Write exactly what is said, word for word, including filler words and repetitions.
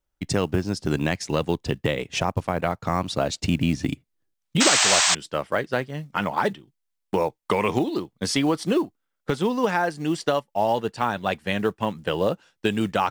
retail business to the next level today. Shopify.com slash TDZ. You like to watch new stuff, right, Zygang? I know I do. Well, go to Hulu and see what's new. Because Hulu has new stuff all the time, like Vanderpump Villa, the new doc